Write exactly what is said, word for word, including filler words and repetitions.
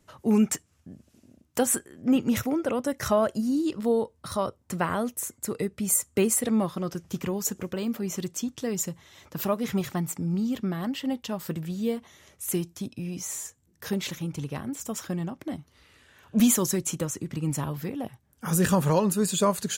Und das nimmt mich Wunder, oder? K I, die die Welt zu etwas Besserem machen oder die grossen Probleme unserer Zeit lösen. Da frage ich mich, wenn es wir Menschen nicht schaffen, wie sollte uns künstliche Intelligenz das können abnehmen? Wieso sollte sie das übrigens auch wollen? Also ich habe Verhaltenswissenschaftler